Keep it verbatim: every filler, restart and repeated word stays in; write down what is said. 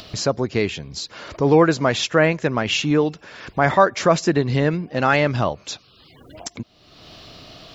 supplications. The Lord is my strength and my shield. My heart trusted in him, and I am helped.